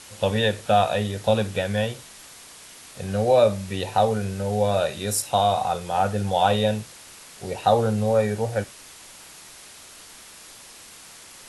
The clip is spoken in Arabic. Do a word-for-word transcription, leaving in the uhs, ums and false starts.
الطبيعي بتاع اي طالب جامعي، ان هو بيحاول ان هو يصحى على الميعاد المعين، ويحاول ان هو يروح